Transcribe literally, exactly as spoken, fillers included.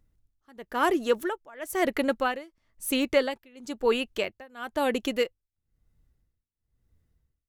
அந்த கார் எவ்ளோ பழசா இருக்குன்னு பாரு. சீட் எல்லாம் கிழிஞ்சு போய் கெட்ட நாத்தம் அடிக்குது.